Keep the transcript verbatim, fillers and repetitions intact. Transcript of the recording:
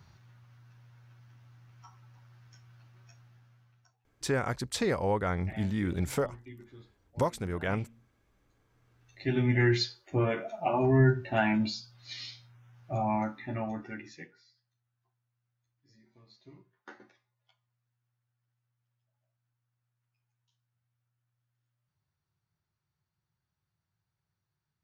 til at acceptere overgangen i livet end før. Voksne vil jo gerne kilometers per hour times uh, ten over thirty-six is equals to